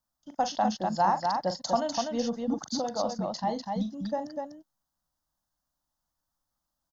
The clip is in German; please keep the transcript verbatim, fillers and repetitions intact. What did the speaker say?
Verstand besagt, dass tonnenschwere Flugzeuge aus Metall fliegen können,